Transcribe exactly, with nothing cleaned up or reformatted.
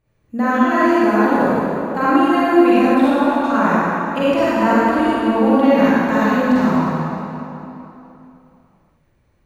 ᱱᱟᱦᱟᱜ ᱨᱮ ᱜᱟᱲ ᱫᱚ ᱛᱟᱢᱤᱞᱱᱟᱲᱩ ᱵᱤᱫᱷᱟᱱᱥᱚᱵᱷᱟ ᱟᱨ ᱮᱴᱟᱜ ᱫᱟᱯᱛᱚᱨᱤᱠ ᱵᱷᱚᱵᱚᱱ ᱨᱮᱱᱟᱜ ᱛᱟᱦᱮᱱ ᱴᱷᱟᱣ ᱾